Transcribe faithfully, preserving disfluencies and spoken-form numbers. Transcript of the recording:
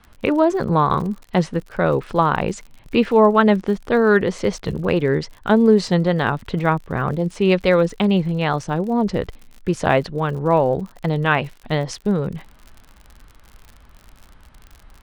It wasn't long, as the crow flies, before one of the third assistant waiters unloosened enough to drop round and see if there was anything else I wanted, besides one roll and a knife and a spoon.